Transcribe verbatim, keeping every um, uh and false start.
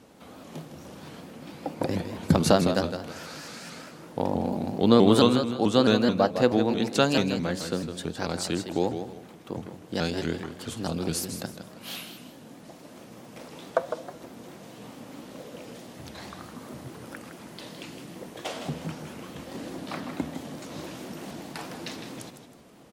네, 감사합니다. 어, 오늘 오전, 오전에는 마태복음 일 장에 있는 말씀 저희 다 같이 읽고 또 이야기를 계속 나누겠습니다.